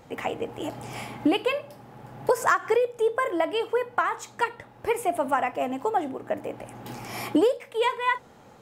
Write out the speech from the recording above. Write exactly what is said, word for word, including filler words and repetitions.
दिखाई देती है। लेकिन उस आकृति पर लगे हुए पांच कट फिर से फव्वारा कहने को मजबूर कर देते हैं। लीक किया गया